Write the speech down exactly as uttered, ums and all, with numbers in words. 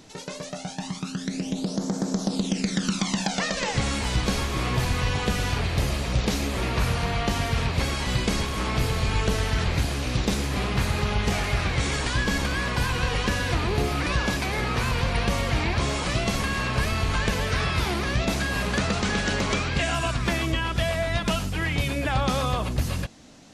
Everything I've ever dreamed of